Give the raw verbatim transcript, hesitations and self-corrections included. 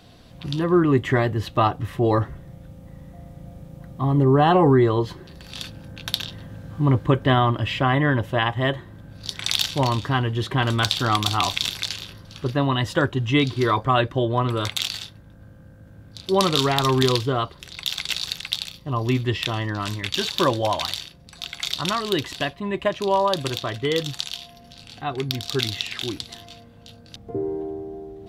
I've never really tried this spot before. On the rattle reels, I'm going to put down a shiner and a fathead while I'm kind of just kind of messing around the house. But then when I start to jig here, I'll probably pull one of the one of the rattle reels up, and I'll leave the shiner on here just for a walleye. I'm not really expecting to catch a walleye, but if I did, that would be pretty sweet.